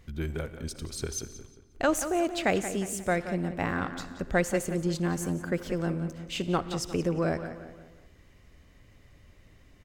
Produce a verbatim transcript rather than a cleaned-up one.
To do that is to assess it. Elsewhere, Tracy's spoken about the process of indigenising curriculum should not just be the work